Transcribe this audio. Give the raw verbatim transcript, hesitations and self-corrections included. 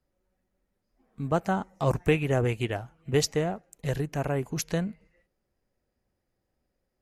Bata aurpegira begira, bestea herritarra ikusten